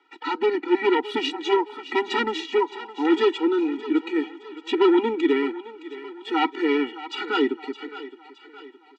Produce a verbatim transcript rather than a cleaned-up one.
다들 별일 없으신지요? 괜찮으시죠? 어제 저는 이렇게 집에 오는 길에 제 앞에 차가 이렇게